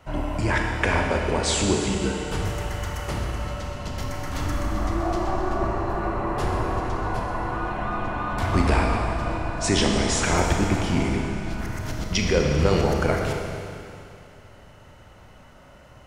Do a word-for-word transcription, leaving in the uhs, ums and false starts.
e acaba com a sua vida. Cuidado, seja mais rápido do que ele. Diga não ao Kraken.